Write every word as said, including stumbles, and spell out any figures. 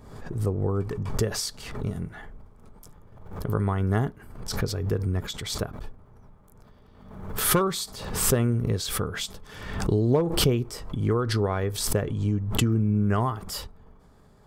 the word disk in. Never mind that. It's because I did an extra step. First thing is first. Locate your drives that you do not